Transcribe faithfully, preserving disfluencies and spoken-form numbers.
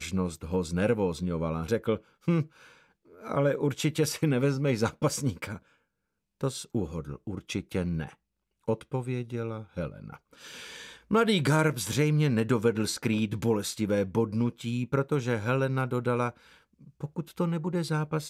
Vážnost ho znervózňovala. Řekl, hm, ale určitě si nevezmeš zápasníka. To zúhodl, určitě ne, odpověděla Helena. Mladý Garb zřejmě nedovedl skrýt bolestivé bodnutí, protože Helena dodala, pokud to nebude zápas